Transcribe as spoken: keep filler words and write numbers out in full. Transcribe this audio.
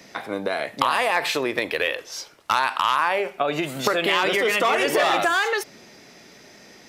back in the day. Yeah. I actually think it is. I, I oh, you, so now you're going to do this every time?